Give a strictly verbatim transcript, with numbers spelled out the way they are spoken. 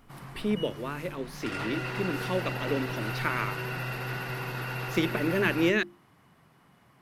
พี่บอกว่าให้เอาสีที่มันเข้ากับอารมณ์ของฉากสีแป้นขนาดนี้